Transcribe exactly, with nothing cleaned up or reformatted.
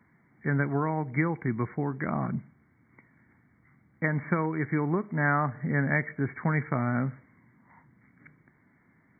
and that we're all guilty before God. And so if you'll look now in Exodus twenty-five,